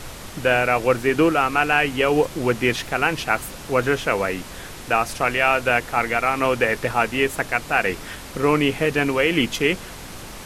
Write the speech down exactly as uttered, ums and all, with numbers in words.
د راغورځېدو له امله یو اووه دېرش کلن شخص وژل شوی. د استرالیا د کارګرانو د اتحادیې سکرتر رونی هیډن ویلي چې